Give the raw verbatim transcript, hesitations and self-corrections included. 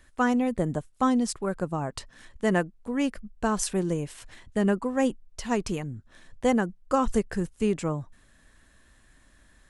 finer than the finest work of art, than a Greek bas-relief, than a great Titian, than a Gothic cathedral.